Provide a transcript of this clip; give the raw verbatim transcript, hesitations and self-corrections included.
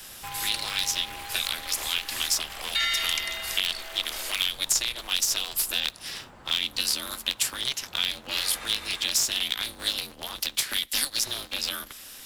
realizing that I was lying to myself all the time. And, you know, when I would say to myself that I deserved a treat, I was really just saying I really want a treat. There was no deserve.